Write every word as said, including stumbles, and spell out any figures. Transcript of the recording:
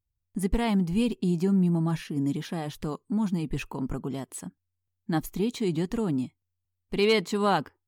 Запираем дверь и идем мимо машины, решая, что можно и пешком прогуляться. Навстречу идет Ронни. «Привет, чувак!»